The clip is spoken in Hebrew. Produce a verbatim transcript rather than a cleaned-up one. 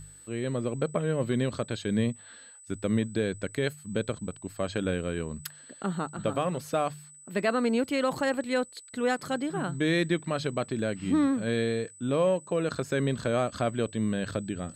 אז הרבה פעמים מבינים אחד את השני, זה תמיד תקף, בטח בתקופה של ההיריון. דבר נוסף, וגם המיניות היא לא חייבת להיות תלוית חדירה. בדיוק מה שבאתי להגיד. לא כל יחסי מין חייב להיות עם חדירה.